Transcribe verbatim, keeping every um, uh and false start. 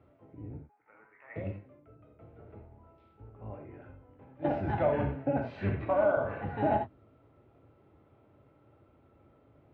Oh yeah. This is going superb.